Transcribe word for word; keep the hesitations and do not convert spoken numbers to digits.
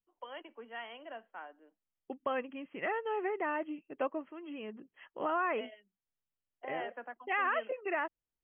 O Pânico já é engraçado. O Pânico em si. É, não, é verdade. Eu tô confundindo. Uai. É, é, é você tá confundindo. Você acha engraçado?